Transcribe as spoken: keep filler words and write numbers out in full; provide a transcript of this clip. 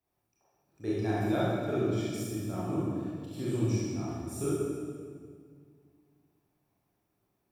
Beklentiler, tarım dışı istihdamın iki yüz on üç bin artması,